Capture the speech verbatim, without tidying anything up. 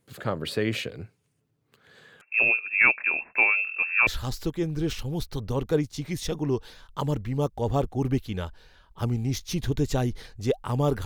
conversation. স্বাস্থ্যকেন্দ্রের সমস্ত দরকারি চিকিৎসাগুলো আমার বীমা কভার করবে কিনা আমি নিশ্চিত হতে চাই যে আমার